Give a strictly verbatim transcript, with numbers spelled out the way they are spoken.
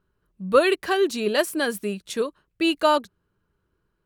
بڈکھل جیٖلس نزدیٖک چھُ پیکاک۔